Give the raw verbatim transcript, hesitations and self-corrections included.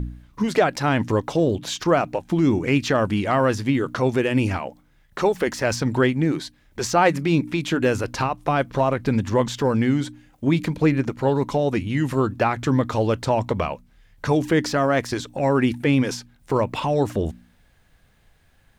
Who's got time for a cold, strep, a flu, H R V, R S V, or COVID anyhow? Cofix has some great news. Besides being featured as a top five product in the drugstore news, we completed the protocol that you've heard Doctor McCullough talk about. Cofix R X is already famous for a powerful